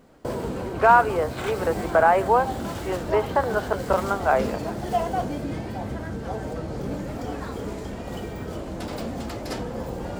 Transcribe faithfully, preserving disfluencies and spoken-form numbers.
Gàbies, llibres i paraigües, si es deixen no se'n tornen gaire.